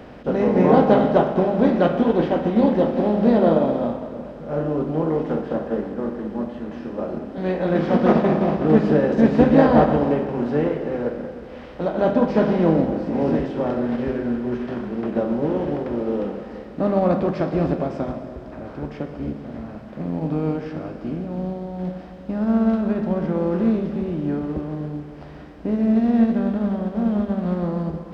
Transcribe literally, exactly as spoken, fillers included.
Et là, tu as retombé de la tour de Châtillon, tu es retombé à la... Ah non, non, l'autre Châtillon, l'autre il monte sur le cheval. Mais les Châtillon... C'est bien pour m'épouser. La, la tour de Châtillon. On est soit le lieu, le bouche d'amour ou... Non, non, la tour de Châtillon, c'est pas ça. La tour de Châtillon, la tour de Châtillon, il y avait trois jolies filles. Et...